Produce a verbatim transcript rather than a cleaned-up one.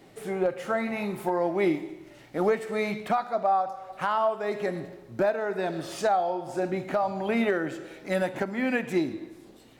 through the training for a week in which we talk about how they can better themselves and become leaders in a community.